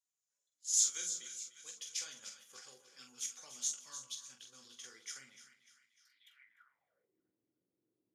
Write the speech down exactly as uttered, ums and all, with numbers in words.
Savimbi went to China for help and was promised arms and military training.